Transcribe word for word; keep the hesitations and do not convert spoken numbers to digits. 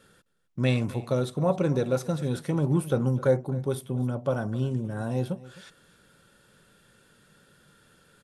Me he enfocado es como a aprender las canciones que me gustan. Nunca he compuesto una para mí ni nada de eso.